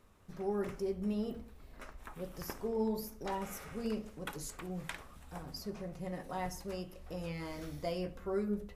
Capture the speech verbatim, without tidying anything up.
board did meet with the schools last week, with the school uh, superintendent last week, and they approved